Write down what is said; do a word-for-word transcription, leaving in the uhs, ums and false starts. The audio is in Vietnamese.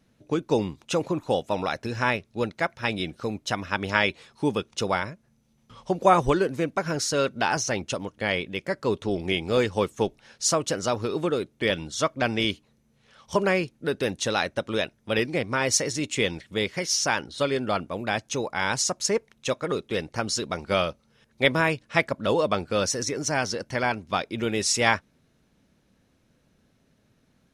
cuối cùng trong khuôn khổ vòng loại thứ hai World Cup hai không hai hai khu vực châu Á. Hôm qua, huấn luyện viên Park Hang-seo đã dành trọn một ngày để các cầu thủ nghỉ ngơi hồi phục sau trận giao hữu với đội tuyển Jordani. Hôm nay, đội tuyển trở lại tập luyện và đến ngày mai sẽ di chuyển về khách sạn do Liên đoàn bóng đá châu Á sắp xếp cho các đội tuyển tham dự bảng G. Ngày mai, hai cặp đấu ở bảng G sẽ diễn ra giữa Thái Lan và Indonesia.